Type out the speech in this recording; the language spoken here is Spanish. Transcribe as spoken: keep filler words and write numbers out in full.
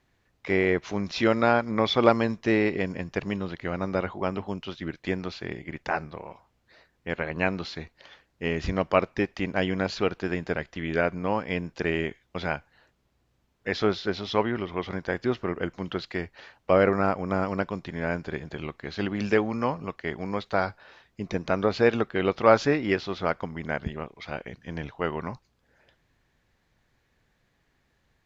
que funciona no solamente en, en términos de que van a andar jugando juntos, divirtiéndose, gritando, eh, regañándose, eh, sino aparte tien- hay una suerte de interactividad, ¿no? Entre, o sea, eso es, eso es obvio, los juegos son interactivos, pero el punto es que va a haber una, una, una continuidad entre, entre lo que es el build de uno, lo que uno está intentando hacer, lo que el otro hace, y eso se va a combinar, y va- o sea, en, en el juego, ¿no?